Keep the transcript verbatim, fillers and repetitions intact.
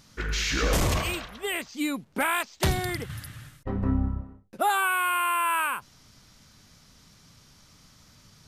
Eat this, you bastard! Ah!